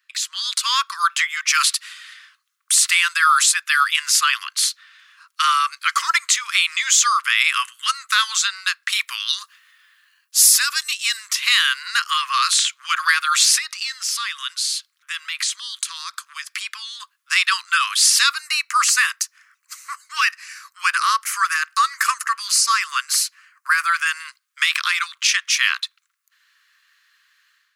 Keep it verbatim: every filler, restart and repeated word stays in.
Small talk, or do you just stand there or sit there in silence? Um, according to a new survey of one thousand people, seven in ten of us would rather sit in silence than make small talk with people they don't know. seventy percent would, would opt for that uncomfortable silence rather than make idle chit-chat.